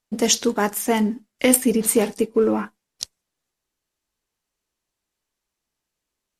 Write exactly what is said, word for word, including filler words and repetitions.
testu bat zen, ez iritzi artikulua.